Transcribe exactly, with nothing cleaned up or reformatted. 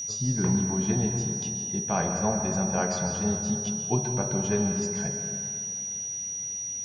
Ainsi, le niveau génétique est par exemple des interactions génétiques hôte-pathogène discrètes.